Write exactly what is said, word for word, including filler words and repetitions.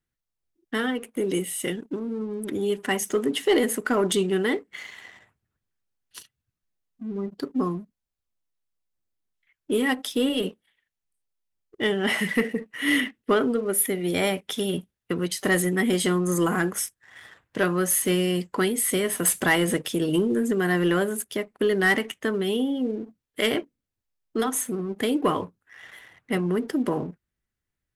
Ai, que delícia. Hum, e faz toda a diferença o caldinho, né? Muito bom. E aqui, hã, quando você vier aqui, eu vou te trazer na região dos lagos, para você conhecer essas praias aqui lindas e maravilhosas, que a culinária aqui também é nossa, não tem igual. É muito bom.